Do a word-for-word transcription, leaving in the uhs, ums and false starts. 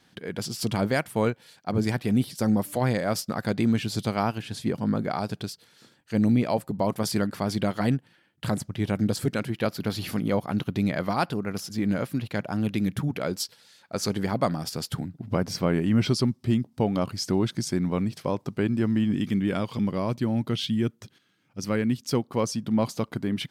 Das ist total wertvoll, aber sie hat ja nicht, sagen wir mal, vorher erst ein akademisches, literarisches, wie auch immer geartetes Renommee aufgebaut, was sie dann quasi da rein transportiert hat. Und das führt natürlich dazu, dass ich von ihr auch andere Dinge erwarte oder dass sie in der Öffentlichkeit andere Dinge tut, als, als Leute wie Habermas das tun. Wobei, das war ja immer schon so ein Ping-Pong, auch historisch gesehen. War nicht Walter Benjamin irgendwie auch am Radio engagiert? Also war ja nicht so quasi, du machst akademische